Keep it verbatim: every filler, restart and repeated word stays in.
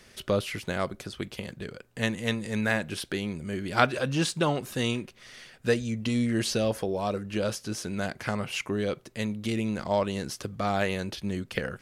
Ghostbusters now because we can't do it. And, and, and that just being the movie. I, I just don't think that you do yourself a lot of justice in that kind of script and getting the audience to buy into new characters.